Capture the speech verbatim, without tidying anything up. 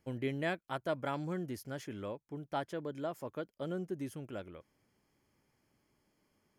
कौंडिण्याक आतां ब्राह्मण दिसनाशिल्लो पूण ताच्या बदला फकत अनंत दिसूंक लागलो.